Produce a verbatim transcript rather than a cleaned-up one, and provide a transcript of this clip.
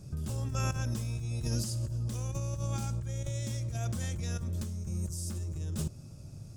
On my knees, oh, I beg, I beg and please, singing.